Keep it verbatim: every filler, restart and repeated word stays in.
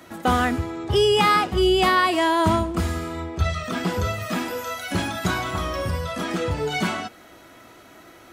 Farm, E I E I O.